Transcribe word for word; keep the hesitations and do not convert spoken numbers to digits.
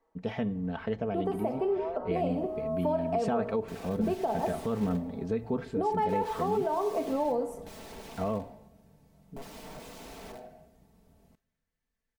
امتحن حاجه تبع to the الانجليزي second يعني plane بي- بي- بيساعدك forever قوي في الحوار ده. فانت because يعتبر من زي كورس بس no matter ببلاش، how فاهمني؟ long it rolls اه